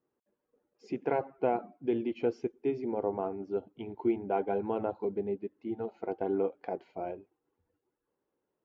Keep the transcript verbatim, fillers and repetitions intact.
Si tratta del diciassettesimo romanzo in cui indaga il monaco benedettino fratello Cadfael.